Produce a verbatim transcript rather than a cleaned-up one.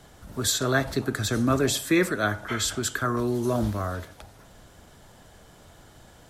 was selected because her mother's favourite actress was Carole Lombard.